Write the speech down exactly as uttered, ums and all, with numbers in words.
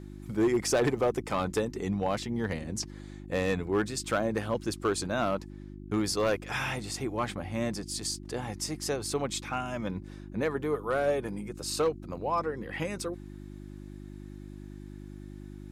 excited about the content in washing your hands, and we're just trying to help this person out who's like, ah, I just hate washing my hands. It's just, ah, it takes so much time, and I never do it right, and you get the soap and the water, and your hands are...